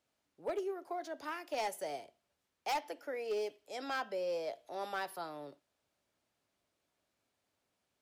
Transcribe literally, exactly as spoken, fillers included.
Where do you record your podcast at? At the crib, in my bed, on my phone.